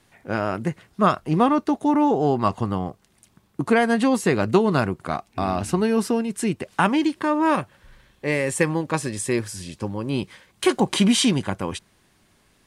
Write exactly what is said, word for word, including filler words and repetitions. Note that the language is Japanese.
で、まあ、今のところ、まあ、このウクライナ情勢がどうなるか、うん、あその予想についてアメリカは、えー、専門家筋政府筋ともに結構厳しい見方をして